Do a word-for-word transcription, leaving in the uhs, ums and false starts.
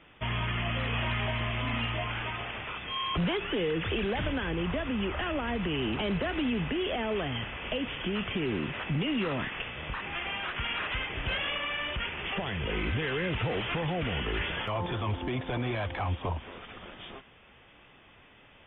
This is eleven ninety W L I B and W B L S H D two, New York. Finally, there is hope for homeowners. Autism Speaks and the Ad Council.